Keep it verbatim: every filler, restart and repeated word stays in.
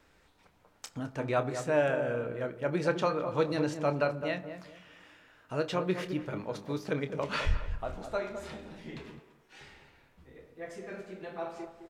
Tak já bych se, já bych začal hodně nestandardně a začal bych vtipem, odpusťte mi to. Ale postavím se. Jak si ten vtip nepatří?